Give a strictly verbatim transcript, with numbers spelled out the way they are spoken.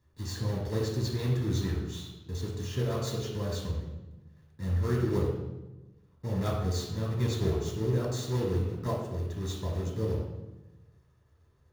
He scorned and placed his hand to his ears, as if to shut out such blasphemy, and hurried away, while Malchus, mounting his horse, rode out slowly and thoughtfully to his father's villa.